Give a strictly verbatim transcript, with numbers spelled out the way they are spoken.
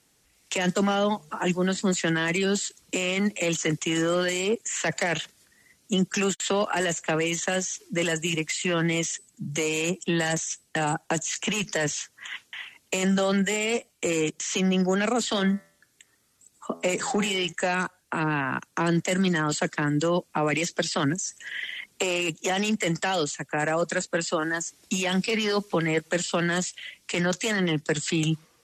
que han tomado algunos funcionarios en el sentido de sacar incluso a las cabezas de las direcciones de las uh, adscritas, en donde eh, sin ninguna razón eh, jurídica uh, han terminado sacando a varias personas, eh, y han intentado sacar a otras personas y han querido poner personas que no tienen el perfil